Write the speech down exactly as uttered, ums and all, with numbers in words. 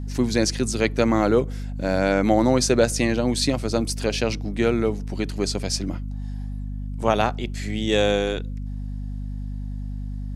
Vous pouvez vous inscrire directement là. Euh, mon nom est Sébastien Jean aussi. En faisant une petite recherche Google, là, vous pourrez trouver ça facilement. Voilà. Et puis... Euh...